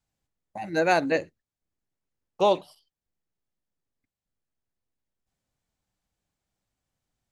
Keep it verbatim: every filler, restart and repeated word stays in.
Ben de ben de Gold